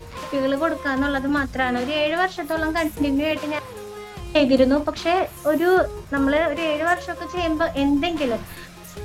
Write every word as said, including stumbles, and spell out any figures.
കുട്ടികൾ കൊടുക്കുക എന്നുള്ളത് മാത്രമാണ്. ഒരു ഏഴ് വർഷത്തോളം കണ്ടിന്യൂ ആയിട്ട് ഞാൻ ചെയ്തിരുന്നു. പക്ഷെ ഒരു നമ്മള് ഒരു ഏഴ് വർഷമൊക്കെ ചെയ്യുമ്പോൾ എന്തെങ്കിലും